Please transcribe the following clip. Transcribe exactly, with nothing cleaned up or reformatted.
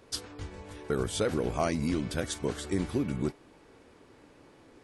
There are several high-yield textbooks included with